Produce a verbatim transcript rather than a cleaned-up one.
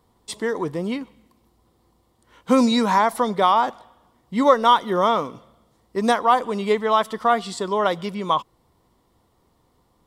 Spirit within you, whom you have from God. You are not your own. Isn't that right? When you gave your life to Christ, you said, Lord, I give you my heart.